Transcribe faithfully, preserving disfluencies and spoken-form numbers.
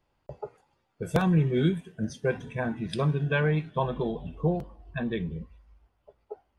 The family moved and spread to counties Londonderry, Donegal and Cork, and England.